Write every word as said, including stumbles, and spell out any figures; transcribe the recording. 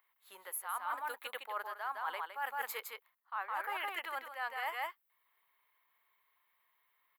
இந்த சாமான தூக்கிட்டு போறதுதான் மலைப்பா இருந்துச்சு. அழகா எடுத்துட்டு வந்துட்டாங்க.